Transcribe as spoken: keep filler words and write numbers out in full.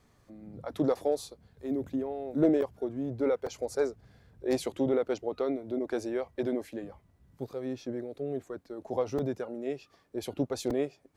à toute la France et nos clients le meilleur produit de la pêche française et surtout de la pêche bretonne, de nos caseilleurs et de nos fileyeurs. Pour travailler chez Béganton, il faut être courageux, déterminé et surtout passionné.